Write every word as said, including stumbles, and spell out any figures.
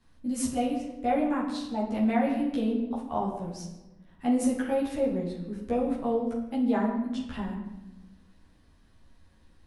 It is played very much like the American game of authors, and is a great favorite with both old and young in Japan.